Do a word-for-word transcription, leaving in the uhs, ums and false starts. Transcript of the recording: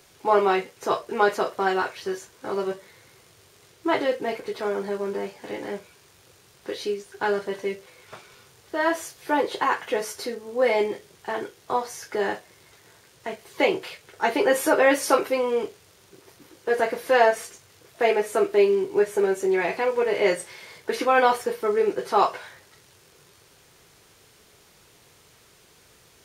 one of my top my top five actresses. I love her. Might do a makeup tutorial on her one day, I don't know. But she's I love her too. First French actress to win an Oscar, I think. I think there's so, there is something, there's like a first famous something with Simone Signoret. I can't remember what it is, but she won an Oscar for Room at the Top.